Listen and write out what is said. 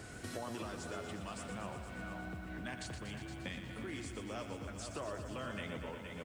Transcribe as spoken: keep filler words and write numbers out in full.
Formulas that you must know. Next week, increase the level and start learning about